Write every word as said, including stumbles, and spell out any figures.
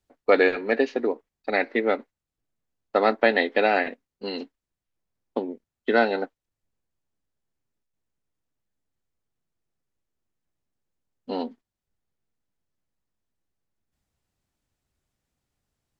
กว่าเดิมไม่ได้สะดวกขนาดที่แบบสามารถไปไหนก็ได้อืมผมคิดว่างั้นนะอืม